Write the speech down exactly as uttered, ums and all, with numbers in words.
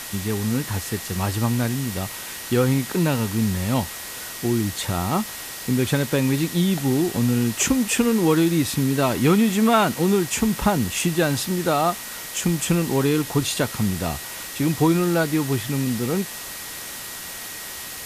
이제 오늘 닷새째 마지막 날입니다. 여행이 끝나가고 있네요. 오일차 인백션의 백뮤직 이 부, 오늘 춤추는 월요일이 있습니다. 연휴지만 오늘 춤판 쉬지 않습니다. 춤추는 월요일 곧 시작합니다. 지금 보이는 라디오 보시는 분들은